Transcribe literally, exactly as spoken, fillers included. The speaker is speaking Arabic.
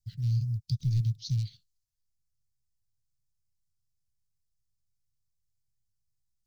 احنا مفتقدينك بصراحة.